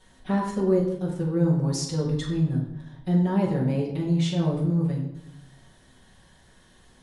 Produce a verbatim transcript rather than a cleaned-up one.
Half the width of the room was still between them, and neither made any show of moving.